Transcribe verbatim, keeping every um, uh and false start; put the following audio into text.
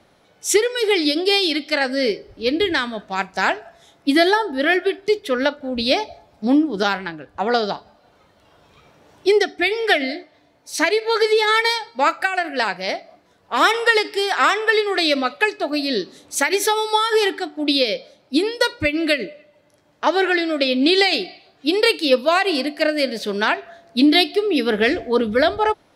சிறுமிகள் எங்கே இருக்கிறது என்று நாம் பார்த்தால் இதெல்லாம் விரல் விட்டு சொல்லக்கூடிய முன் உதாரணங்கள், அவ்வளவுதான். இந்த பெண்கள் சரிபகுதியான வாக்காளர்களாக ஆண்களுக்கு ஆண்களினுடைய மக்கள் தொகையில் சரிசமமாக இருக்கக்கூடிய இந்த பெண்கள் அவர்களினுடைய நிலை இன்றைக்கு எவ்வாறு இருக்கிறது என்று சொன்னால், இன்றைக்கும் இவர்கள் ஒரு விளம்பரம்